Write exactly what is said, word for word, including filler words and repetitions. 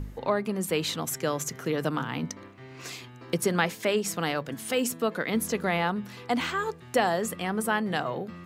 organizational skills to clear the mind. It's in my face when I open Facebook or Instagram. And how does Amazon know